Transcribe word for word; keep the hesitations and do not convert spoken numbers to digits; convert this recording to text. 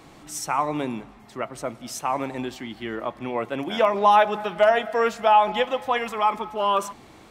salmon to represent the salmon industry here up north. And we are live with the very first round. Give the players a round of applause.